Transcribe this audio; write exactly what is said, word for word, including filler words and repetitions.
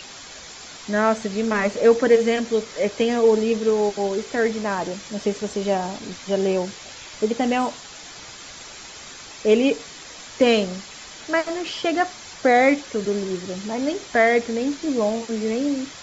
Nossa, demais. Eu, por exemplo, tenho o livro Extraordinário. Não sei se você já, já leu. Ele também é um... Ele tem, mas não chega perto do livro. Mas nem perto, nem de longe, nem...